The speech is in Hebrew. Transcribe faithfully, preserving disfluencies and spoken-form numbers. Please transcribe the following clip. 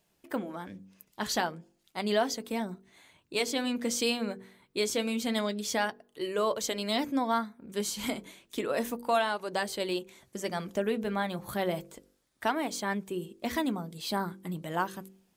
כמובן. עכשיו, אני לא אשקר. יש ימים קשים, יש ימים שאני מרגישה לא, שאני נראית נורא, ושכאילו איפה כל העבודה שלי, וזה גם תלוי במה אני אוכלת. כמה ישנתי, איך אני מרגישה, אני בלחץ.